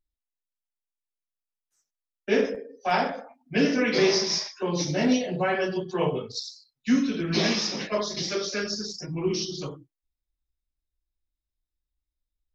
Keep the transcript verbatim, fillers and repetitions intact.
Fifth, five, military bases cause many environmental problems due to the release of toxic substances and pollutions of